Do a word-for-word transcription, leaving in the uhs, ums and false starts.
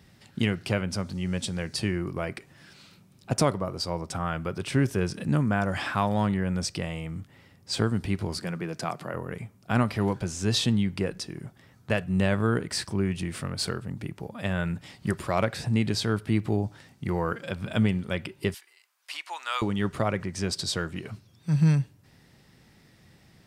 You know, Kevin, something you mentioned there too, like I talk about this all the time, but the truth is no matter how long you're in this game, serving people is going to be the top priority. I don't care what position you get to. That never excludes you from serving people. And your products need to serve people. Your, I mean, like if people know when your product exists to serve you, mm-hmm.